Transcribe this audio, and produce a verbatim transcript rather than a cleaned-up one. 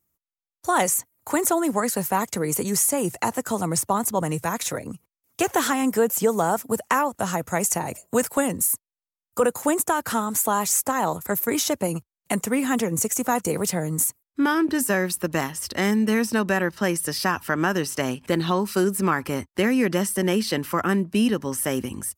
Plus, Quince only works with factories that use safe, ethical, and responsible manufacturing. Get the high-end goods you'll love without the high price tag with Quince. Go to quince.com slash style for free shipping and three sixty-five day returns. Mom deserves the best, and there's no better place to shop for Mother's Day than Whole Foods Market. They're your destination for unbeatable savings.